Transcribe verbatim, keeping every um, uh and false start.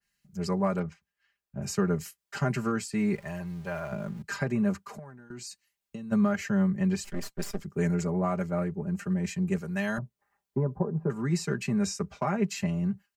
There's a lot of uh, sort of controversy and uh, cutting of corners in the mushroom industry specifically, and there's a lot of valuable information given there. The importance of researching the supply chain